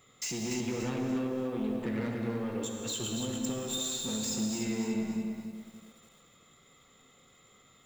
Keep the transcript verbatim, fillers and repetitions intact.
Sigue llorando y enterrando a, los, a sus muertos, sigue